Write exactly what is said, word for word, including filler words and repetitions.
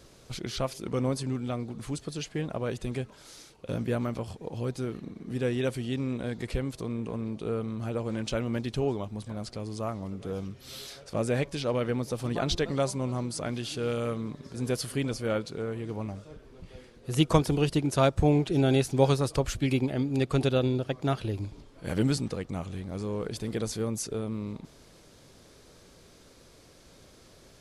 Geschafft, über neunzig Minuten lang guten Fußball zu spielen, aber ich denke, wir haben einfach heute wieder jeder für jeden gekämpft und, und halt auch in den entscheidenden Moment die Tore gemacht, muss man ganz klar so sagen. Und ähm, es war sehr hektisch, aber wir haben uns davon nicht anstecken lassen und haben es eigentlich, äh, wir sind sehr zufrieden, dass wir halt äh, hier gewonnen haben. Der Sieg kommt zum richtigen Zeitpunkt. In der nächsten Woche ist das Topspiel gegen Emden. Ihr könnt dann direkt nachlegen. Ja, wir müssen direkt nachlegen. Also ich denke, dass wir uns ähm,